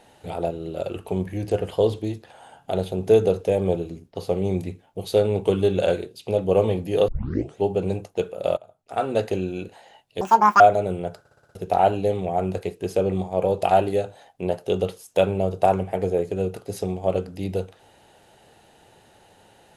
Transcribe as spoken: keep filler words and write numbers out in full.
على ال- الكمبيوتر الخاص بيك علشان تقدر تعمل التصاميم دي، وخصوصا ان كل ال- اسمها البرامج دي اصلا مطلوب ان انت تبقى عندك ال... فعلا انك تتعلم وعندك اكتساب المهارات عالية، انك تقدر تستنى وتتعلم حاجة زي كده وتكتسب مهارة جديدة.